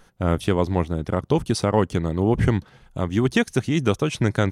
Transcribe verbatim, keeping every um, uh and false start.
все возможные трактовки Сорокина. Ну, в общем, в его текстах есть достаточно кон-